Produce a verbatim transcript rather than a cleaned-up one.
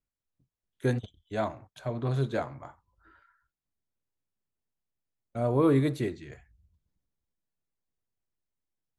跟你一样，差不多是这样吧。呃，我有一个姐姐。